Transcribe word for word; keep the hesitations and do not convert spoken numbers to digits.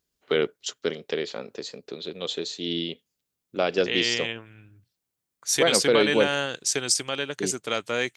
pero súper interesantes. Entonces no sé si la hayas visto. Em, si no Bueno, estoy pero mal, es igual, la, si no estoy mal, es la que sí. se trata de